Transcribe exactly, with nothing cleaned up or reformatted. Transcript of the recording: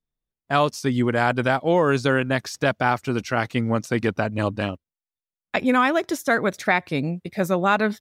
else that you would add to that? Or is there a next step after the tracking once they get that nailed down? You know, I like to start with tracking because a lot of